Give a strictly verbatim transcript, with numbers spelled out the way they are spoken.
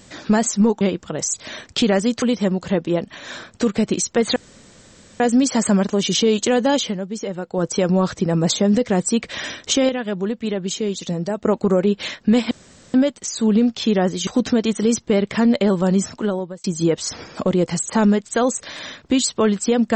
მას მოკლე იპყრეს. ქირაზი თულით ემუქრებიან. თურქეთის სპეცრაზმი სასამართლოში შეიჭრა და შენობის ევაკუაცია მოახდინა მას შემდეგ, რაც იქ შეერაღებული პირები შეიჭრნენ და პროკურორი მეჰმედ სულიმ ქირაზი ხუთმეტი წლის ბერქან ელვანის მკვლელობას იძიებს. ორი ათას ცხრამეტ წელს ბიჭს პოლიციამ